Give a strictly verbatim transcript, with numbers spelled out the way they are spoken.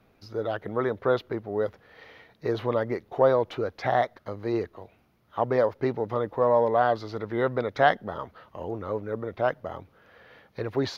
that I can really impress people with is when I get quail to attack a vehicle. I'll be out with people who've hunted quail all their lives. I said, have you ever been attacked by them? Oh, no, I've never been attacked by them. And if we